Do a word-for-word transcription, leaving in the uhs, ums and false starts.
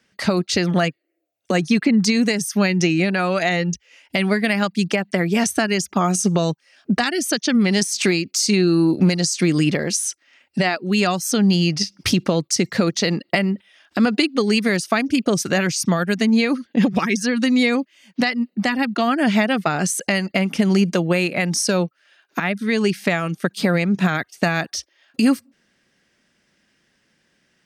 coach and like, like you can do this, Wendy, you know, and, and we're going to help you get there. Yes, that is possible. That is such a ministry to ministry leaders that we also need people to coach. And, and I'm a big believer is find people that are smarter than you, wiser than you, that, that have gone ahead of us and, and can lead the way. And so I've really found for Care Impact that you've